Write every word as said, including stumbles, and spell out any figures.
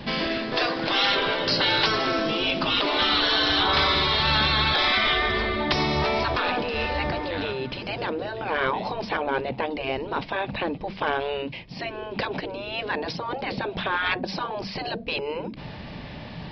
เรื่องราวของสาวลาวในต่างแดนมาฝากท่านผู้ฟังซึ่งคำคืนนี้วรรณซ้อนได้สัมภาษณ์สองศิลปิน